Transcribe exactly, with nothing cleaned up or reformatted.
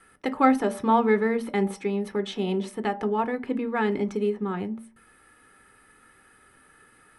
The course of small rivers and streams were changed so that the water could be run into these mines.